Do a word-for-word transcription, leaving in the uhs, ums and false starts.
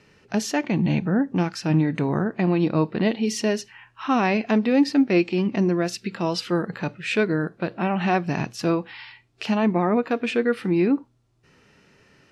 A second neighbor knocks on your door, and when you open it, he says, "Hi, I'm doing some baking, and the recipe calls for a cup of sugar, but I don't have that, so can I borrow a cup of sugar from you?"